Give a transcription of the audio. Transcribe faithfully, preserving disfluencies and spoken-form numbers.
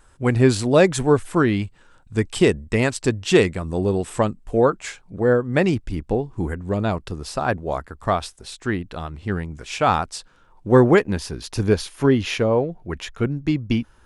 When his legs were free, the kid danced a jig on the little front porch, where many people who had run out to the sidewalk across the street on hearing the shots were witnesses to this free show which couldn't be beat.